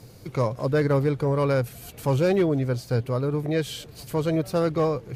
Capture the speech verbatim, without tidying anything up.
Tylko odegrał wielką rolę w tworzeniu uniwersytetu, ale również w tworzeniu całego